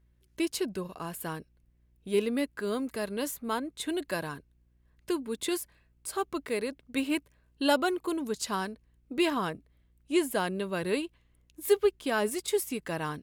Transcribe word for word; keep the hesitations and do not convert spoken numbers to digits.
تہ چھ دۄہ آسان ییٚلہ مےٚ کٲم کرنس من چھُنہٕ کران تہٕ بہٕ چھُس ژھۄپہٕ کٔرتھ بہتھ لبن کُن وٕچھان بیہان یہ زاننہٕ ورٲے ز بہٕ کیازِ چھُس یہ کران۔